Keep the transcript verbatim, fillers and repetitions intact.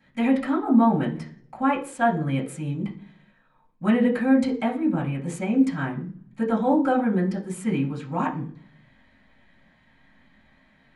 There had come a moment, quite suddenly it seemed, when it occurred to everybody at the same time that the whole government of the city was rotten.